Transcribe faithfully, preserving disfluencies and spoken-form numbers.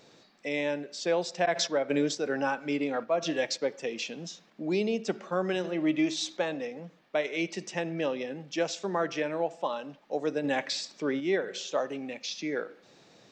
and sales tax revenues that are not meeting our budget expectations, we need to permanently reduce spending by eight to ten million just from our general fund over the next three years, starting next year.